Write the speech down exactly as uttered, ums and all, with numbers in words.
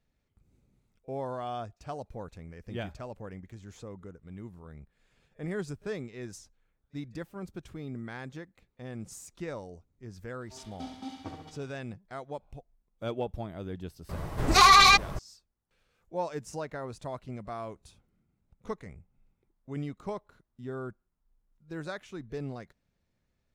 Or uh, teleporting. They think yeah. you're teleporting because you're so good at maneuvering. And here's the thing is the difference between magic and skill is very small. So then at what point... At what point are they just the same? Yes. Well, it's like I was talking about cooking. When you cook, you're... There's actually been like